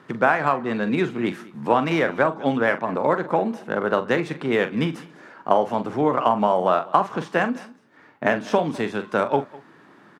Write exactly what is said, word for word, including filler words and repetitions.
bijhouden in de nieuwsbrief wanneer welk onderwerp aan de orde komt. We hebben dat deze keer niet al van tevoren allemaal uh, afgestemd. En soms is het uh, ook